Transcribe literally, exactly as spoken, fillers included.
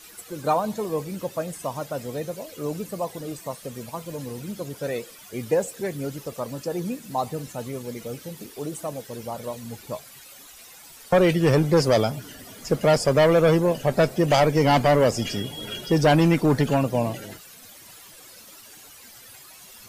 ग्रामांचल रोगी सहायता जोगाईदेव रोगी सेवा को नहीं स्वास्थ्य विभाग और रोगी भितर यह डेस्क रे नियोजित कर्मचारी ही माध्यम साजिबे बोली कहते ओडिशा मो परिवार मुख्य और ये हेल्प डेस्क वाला से प्राय सदाबले रहिबो हठात के बाहर के गाँ पार आसी से जानी कौटी कौन कौन